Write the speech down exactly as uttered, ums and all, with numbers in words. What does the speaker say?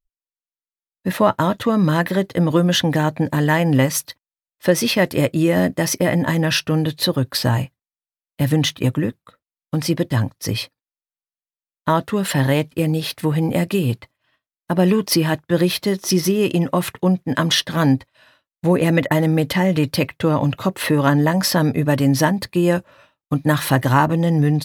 Bevor Arthur Margret im römischen Garten allein lässt, versichert er ihr, dass er in einer Stunde zurück sei. Er wünscht ihr Glück und sie bedankt sich. Arthur verrät ihr nicht, wohin er geht, aber Lucy hat berichtet, sie sehe ihn oft unten am Strand, wo er mit einem Metalldetektor und Kopfhörern langsam über den Sand gehe und nach vergrabenen Münzen